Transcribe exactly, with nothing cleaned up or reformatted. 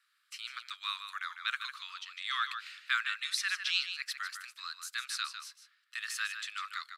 Team at the Weill Cornell Medical College in New York found a new set of genes expressed in blood stem cells. They decided to knock out